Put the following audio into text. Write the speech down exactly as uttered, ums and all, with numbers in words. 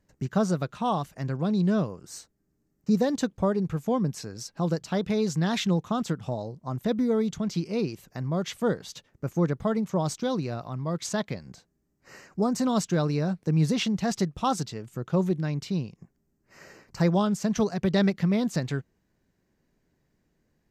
because of a cough and a runny nose. He then took part in performances held at Taipei's National Concert Hall on February twenty-eighth and March first, before departing for Australia on March second. Once in Australia, the musician tested positive for COVID nineteen. Taiwan's Central Epidemic Command Center